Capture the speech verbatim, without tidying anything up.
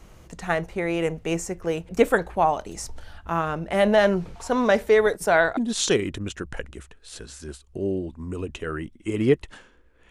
the time period and basically different qualities. Um, and then some of my favorites are... To say to Mister Pedgift, says this old military idiot,